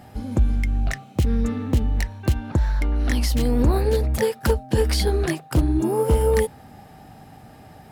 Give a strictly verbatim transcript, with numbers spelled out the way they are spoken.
Makes me wanna take a picture, make a movie with